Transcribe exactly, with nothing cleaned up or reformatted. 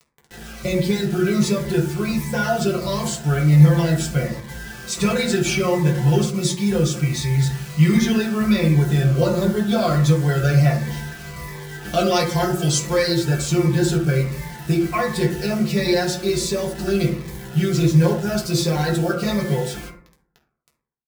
and can produce up to three thousand offspring in her lifespan. Studies have shown that most mosquito species usually remain within one hundred yards of where they hatch. Unlike harmful sprays that soon dissipate, the Arctic M K S is self-cleaning, uses no pesticides or chemicals,